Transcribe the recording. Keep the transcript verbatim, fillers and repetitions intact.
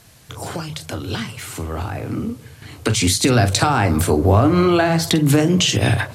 Quite the life, Orion. But you still have time for one last adventure.